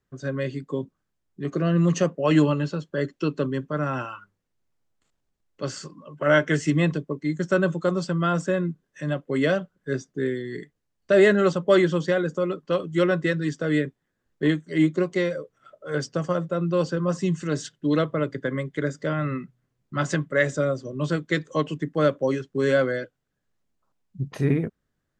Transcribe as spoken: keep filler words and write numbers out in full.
de México. Yo creo que hay mucho apoyo en ese aspecto también para, pues, para el crecimiento, porque ellos están enfocándose más en, en apoyar. Este, está bien en los apoyos sociales, todo, todo, yo lo entiendo y está bien. Yo, yo creo que está faltando hacer más infraestructura para que también crezcan más empresas o no sé qué otro tipo de apoyos puede haber. Sí,